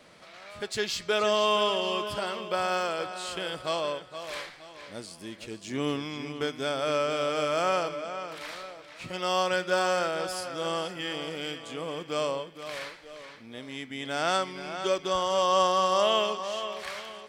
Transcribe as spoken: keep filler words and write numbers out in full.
که چشم براتن بچه ها نزدیک جون بدم، کنار دستای جدا نمیبینم داداش،